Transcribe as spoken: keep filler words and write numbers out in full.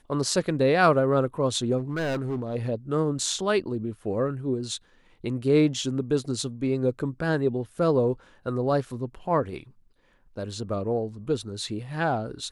On the second day out, I ran across a young man whom I had known slightly before and who is engaged in the business of being a companionable fellow and the life of the party. That is about all the business he has.